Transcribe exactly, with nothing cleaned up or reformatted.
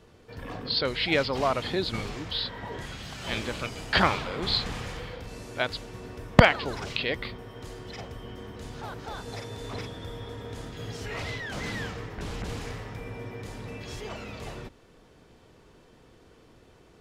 So she has a lot of his moves and different combos. That's back forward kick.